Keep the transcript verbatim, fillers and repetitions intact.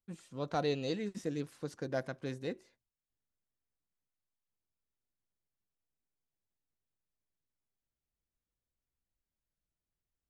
Votaria nele se ele fosse candidato a presidente?